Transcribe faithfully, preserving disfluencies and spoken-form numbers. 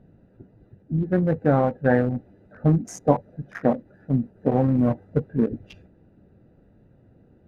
Even the guardrail couldn't stop the truck from falling off the bridge.